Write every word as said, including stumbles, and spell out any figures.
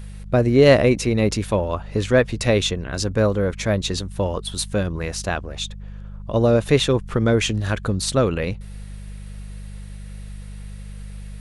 By the year eighteen eighty-four, his reputation as a builder of trenches and forts was firmly established. Although official promotion had come slowly,